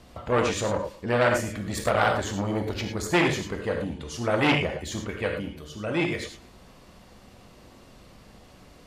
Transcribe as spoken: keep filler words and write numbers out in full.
Poi ci sono le analisi più disparate sul Movimento cinque Stelle, sul perché ha vinto, sulla Lega e sul perché ha vinto, sulla Lega e su...